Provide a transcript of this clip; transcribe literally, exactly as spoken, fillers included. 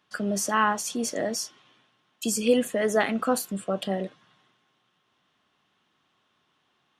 Kommissars hieß es, diese Hilfe sei ein Kostenvorteil.